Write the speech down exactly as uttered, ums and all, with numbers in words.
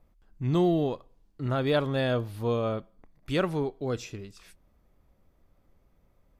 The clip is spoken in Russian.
Ну, наверное, в первую очередь